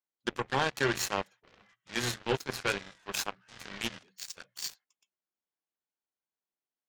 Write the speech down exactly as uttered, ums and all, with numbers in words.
The proprietary software uses multithreading for some intermediate steps.